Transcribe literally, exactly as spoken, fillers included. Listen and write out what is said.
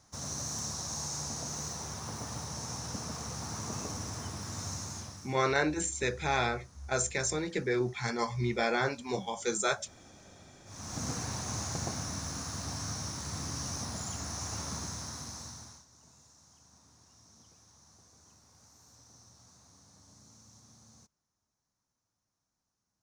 مانند سپر از کسانی که به او پناه میبرند محافظت